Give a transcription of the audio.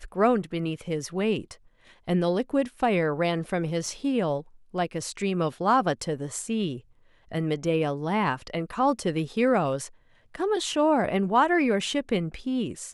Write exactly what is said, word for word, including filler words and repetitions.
groaned beneath his weight, and the liquid fire ran from his heel like a stream of lava to the sea. And Medea laughed and called to the heroes, "Come ashore and water your ship in peace."